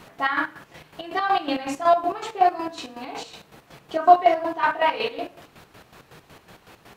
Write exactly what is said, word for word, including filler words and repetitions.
tá? Então, meninas, são algumas perguntinhas que eu vou perguntar para ele.